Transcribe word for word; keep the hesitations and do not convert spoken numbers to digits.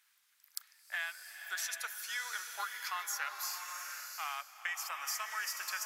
And there's just a few important concepts uh, based on the summary statistics